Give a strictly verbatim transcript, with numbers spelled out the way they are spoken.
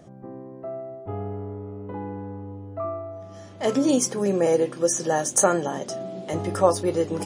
At least we made it with the last sunlight, and because we didn't